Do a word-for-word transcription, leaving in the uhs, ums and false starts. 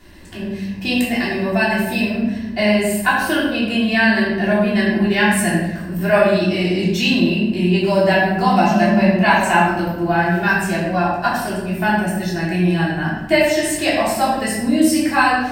Piękny animowany film z absolutnie genialnym Robinem Williamsem w roli Ginny. Jego dubbingowa, że tak powiem, praca, bo to była animacja, była absolutnie fantastyczna, genialna. Te wszystkie osoby, to jest musical,